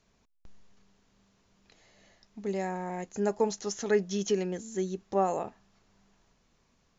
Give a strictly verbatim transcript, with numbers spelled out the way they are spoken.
блядь знакомство с родителями заебало